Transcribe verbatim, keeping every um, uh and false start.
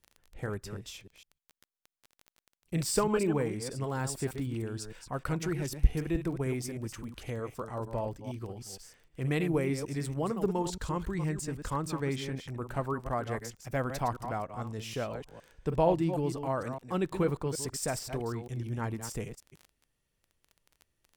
heritage. In so many ways, in the last fifty years, our country has pivoted the ways in which we care for our bald eagles. In many ways, it is one of the most comprehensive conservation and recovery projects I've ever talked about on this show. The bald eagles are an unequivocal success story in the United States.